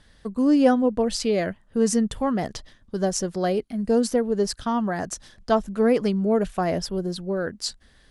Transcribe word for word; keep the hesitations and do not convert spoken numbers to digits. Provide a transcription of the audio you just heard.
or Guglielmo Borsier, who is in torment with us of late, and goes there with his comrades, doth greatly mortify us with his words.